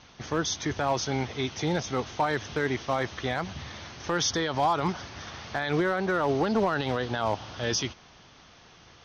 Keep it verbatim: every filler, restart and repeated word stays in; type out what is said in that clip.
first two thousand eighteen. It's about five thirty-five p m First day of autumn, and we're under a wind warning right now, as you